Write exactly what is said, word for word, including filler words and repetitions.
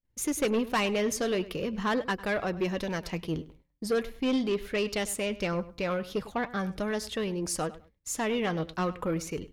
পিছে ছেমিফাইনেলছলৈকে ভাল আকাৰ অব্যাহত নাথাকিল, য'ত ফিল ডিফ্ৰেইটাছে তেওঁক তেওঁৰ শেষৰ আন্তঃৰাষ্ট্ৰীয় ইনিংছত চাৰি ৰানত আউট কৰিছিল।